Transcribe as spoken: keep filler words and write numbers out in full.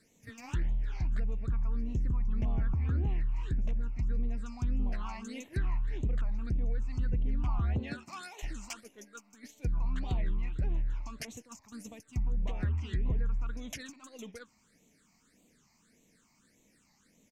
Забыл, пока он мне сегодня мафия. Забыл, пиздил меня за мой маник. Брутальные мафиози меня такие манят. Забыл, когда дышит он майнит. Он просит ласково называть его Баки. Коля расторгую фильм на любовь.